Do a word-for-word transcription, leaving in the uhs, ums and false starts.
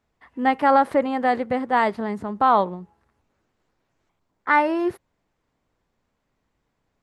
naquela feirinha da Liberdade lá em São Paulo. Aí,